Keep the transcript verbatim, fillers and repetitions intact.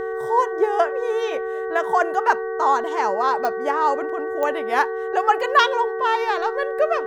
โคตรเยอะพี่แล้วคนก็แบบต่อแถวอะแบบยาวเป็นพวนๆอย่างเงี้ยแล้วมันก็นั่งลงไปอะแล้วมันก็แบบ